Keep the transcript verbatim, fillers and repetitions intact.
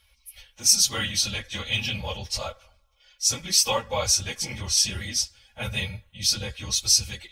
This is where you select your engine model type. Simply start by selecting your series, and then you select your specific